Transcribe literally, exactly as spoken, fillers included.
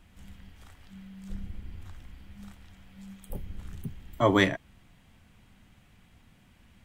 Oh wait.